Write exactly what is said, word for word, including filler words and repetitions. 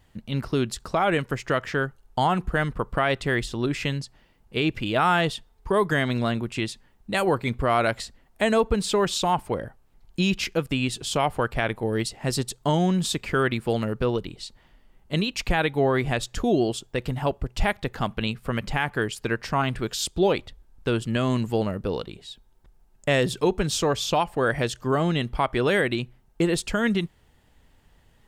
It includes cloud infrastructure, on-prem proprietary solutions, A P Is, programming languages, networking products, and open source software. Each of these software categories has its own security vulnerabilities, and each category has tools that can help protect a company from attackers that are trying to exploit those known vulnerabilities. As open source software has grown in popularity, it has turned into